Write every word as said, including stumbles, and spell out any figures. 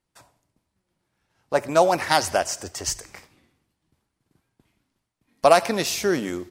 Like no one has that statistic. But I can assure you